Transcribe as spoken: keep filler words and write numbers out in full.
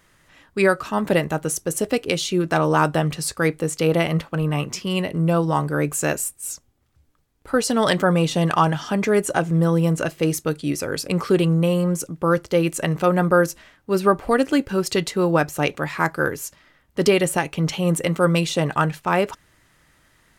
We are confident that the specific issue that allowed them to scrape this data in twenty nineteen no longer exists. Personal information on hundreds of millions of Facebook users, including names, birth dates, and phone numbers, was reportedly posted to a website for hackers. The dataset contains information on five